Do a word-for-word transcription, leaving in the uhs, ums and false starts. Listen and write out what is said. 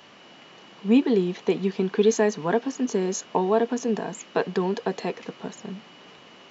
We believe that you can criticize what a person says or what a person does, but don't attack the person.